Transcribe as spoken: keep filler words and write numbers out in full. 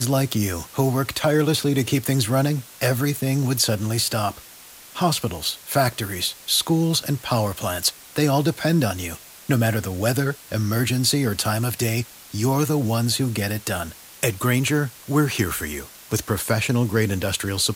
like you, who work tirelessly to keep things running, everything would suddenly stop. Hospitals, factories, schools, and power plants, they all depend on you. No matter the weather, emergency, or time of day, you're the ones who get it done. At Grainger, we're here for you with professional-grade industrial support.